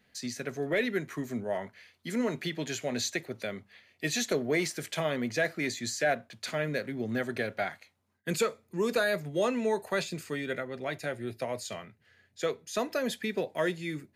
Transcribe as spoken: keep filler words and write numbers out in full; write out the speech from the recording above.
that have already been proven wrong, even when people just want to stick with them, it's just a waste of time, exactly as you said, the time that we will never get back. And so, Ruth, I have one more question for you that I would like to have your thoughts on. So sometimes people argue